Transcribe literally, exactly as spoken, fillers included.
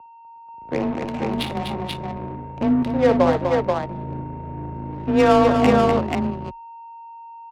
into your body. Feel any